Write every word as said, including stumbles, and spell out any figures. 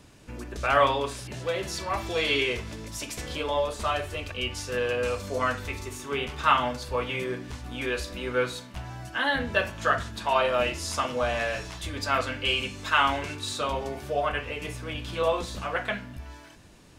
With the barrels, it weighs roughly sixty kilos, I think. It's uh, four hundred fifty-three pounds for you U S viewers. And that tractor tire is somewhere two thousand eighty pounds, so four hundred eighty-three kilos, I reckon.